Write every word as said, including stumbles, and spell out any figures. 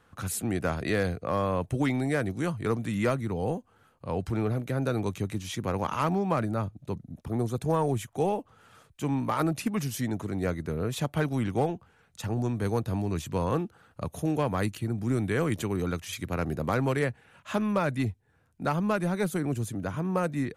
같습니다. 예, 어, 보고 읽는 게 아니고요. 여러분들 이야기로 어, 오프닝을 함께 한다는 거 기억해 주시기 바라고 아무 말이나 또 박명수와 통화하고 싶고 좀 많은 팁을 줄 수 있는 그런 이야기들 샵팔구일공 장문 백 원 단문 오십 원 어, 콩과 마이키는 무료인데요. 이쪽으로 연락 주시기 바랍니다. 말머리에 한마디 나 한마디 하겠어 이런 거 좋습니다. 한마디